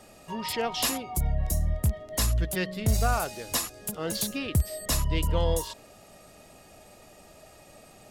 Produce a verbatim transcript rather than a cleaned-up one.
Vous cherchez peut-être une bague, un skate, des gants